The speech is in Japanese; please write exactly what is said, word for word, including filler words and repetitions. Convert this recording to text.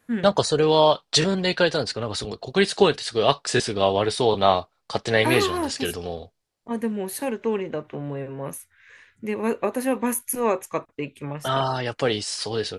うん。なんかそれは自分で行かれたんですか？なんかすごい、国立公園ってすごいアクセスが悪そうな勝手なイメージなんああ、ですけれ確か、ども。あ、でもおっしゃる通りだと思います。で、わ、私はバスツアー使っていきました。ああ、やっぱりそうですよ